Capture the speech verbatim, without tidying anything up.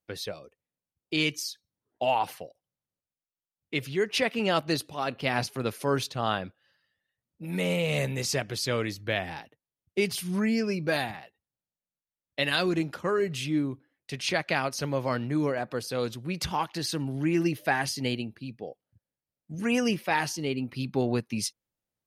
episode. It's awful. If you're checking out this podcast for the first time, man, this episode is bad. It's really bad. And I would encourage you to check out some of our newer episodes. We talk to some really fascinating people, really fascinating people with these